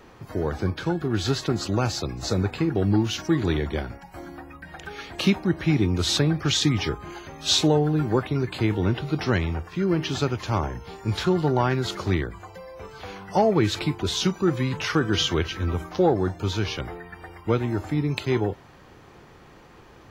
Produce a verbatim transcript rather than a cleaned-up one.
forth until the resistance lessens and the cable moves freely again. Keep repeating the same procedure, slowly working the cable into the drain a few inches at a time until the line is clear. Always keep the Super V trigger switch in the forward position, whether you're feeding cable